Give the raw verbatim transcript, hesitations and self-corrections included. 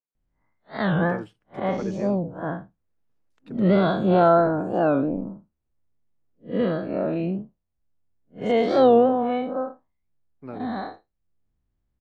¿Qué tal? ¿Qué te pareció? ¿Qué te pareció? Dale.